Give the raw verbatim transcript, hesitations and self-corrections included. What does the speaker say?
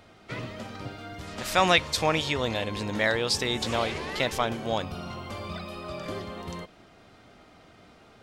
I found like twenty healing items in the Mario stage, and now I can't find one.